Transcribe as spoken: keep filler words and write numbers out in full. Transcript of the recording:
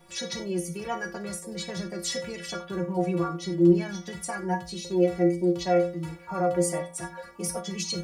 Przyczyn jest wiele, natomiast myślę, że te trzy pierwsze, o których mówiłam, czyli miażdżyca, nadciśnienie tętnicze i choroby serca, jest oczywiście